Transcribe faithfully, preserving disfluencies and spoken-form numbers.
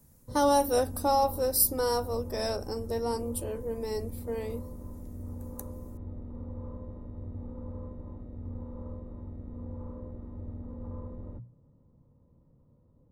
However, Corvus, Marvel Girl and Lilandra remain free.